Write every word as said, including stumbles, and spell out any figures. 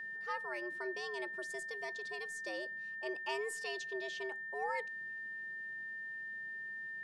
recovering from being in a persistent vegetative state, an end-stage condition, or a